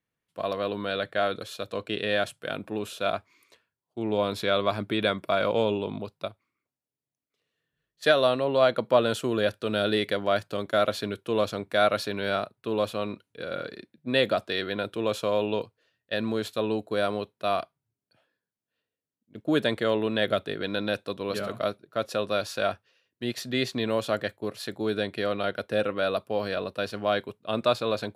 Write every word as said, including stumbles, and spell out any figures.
palvelu meillä käytössä. Toki E S P N Plus ja Hulu on siellä vähän pidempään jo ollut, mutta siellä on ollut aika paljon suljettuna ja liikevaihto on kärsinyt, tulos on kärsinyt ja tulos on äh, negatiivinen. Tulos on ollut, en muista lukuja, mutta kuitenkin ollut negatiivinen nettotulos katseltaessa. Ja miksi Disneyn osakekurssi kuitenkin on aika terveellä pohjalla, tai se vaikut, antaa sellaisen